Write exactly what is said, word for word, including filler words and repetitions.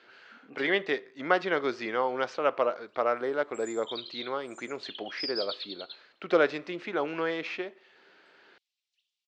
Praticamente immagina così, no? Una strada para- parallela con la riva continua in cui non si può uscire dalla fila. Tutta la gente in fila, uno esce,